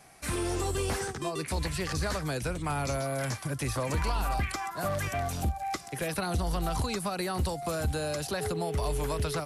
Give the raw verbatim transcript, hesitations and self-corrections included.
Want ik vond het op zich gezellig met haar, maar uh, het is wel weer klaar dan. Ja. Ik kreeg trouwens nog een goede variant op uh, de slechte mop over wat er zou